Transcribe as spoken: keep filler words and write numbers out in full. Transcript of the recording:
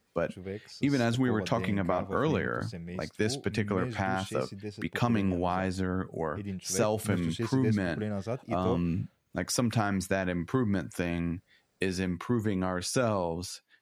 But even as we were talking about earlier, like this particular path of becoming wiser or self-improvement, um, like sometimes that improvement thing is improving ourselves